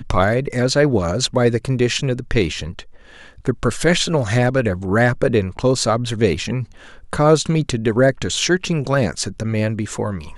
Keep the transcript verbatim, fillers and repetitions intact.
Occupied as I was by the condition of the patient, the professional habit of rapid and close observation caused me to direct a searching glance at the man before me.